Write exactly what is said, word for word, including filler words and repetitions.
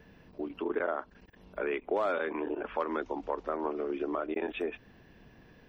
cultura adecuada en la forma de comportarnos los villamarienses